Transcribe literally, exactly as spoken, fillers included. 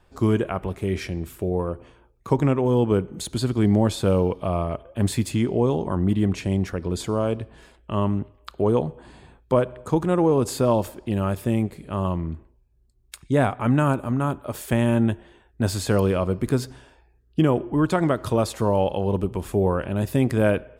good application for coconut oil, but specifically more so uh, M C T oil or medium chain triglyceride um, oil. But coconut oil itself, you know, I think, um, yeah, I'm not, I'm not a fan necessarily of it because, you know, we were talking about cholesterol a little bit before, and I think that